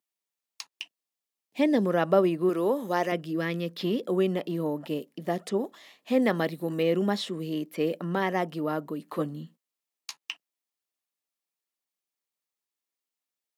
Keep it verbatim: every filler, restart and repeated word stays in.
Hena mũramba wĩ igũrũ wa rangi wa nyeki wĩna ihonge ithatũ. Hena marigũ meru macuhĩte ma rangi wa ngoikoni.